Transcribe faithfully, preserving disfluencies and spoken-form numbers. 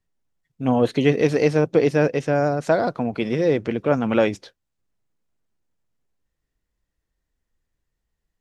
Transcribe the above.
No, es que yo esa, esa, esa, esa saga, como quien dice, de películas no me la he visto.